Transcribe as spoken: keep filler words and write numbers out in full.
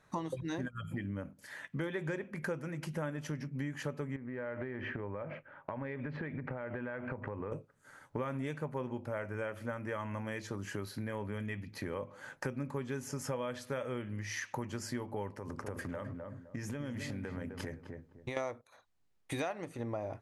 Konusu ne? Sinema filmi. Böyle garip bir kadın, iki tane çocuk büyük şato gibi bir yerde yaşıyorlar. Ama evde sürekli perdeler kapalı. Ulan niye kapalı bu perdeler falan diye anlamaya çalışıyorsun. Ne oluyor, ne bitiyor. Kadın kocası savaşta ölmüş. Kocası yok ortalıkta filan. İzlememişsin demek ki. Yok. Güzel mi film baya?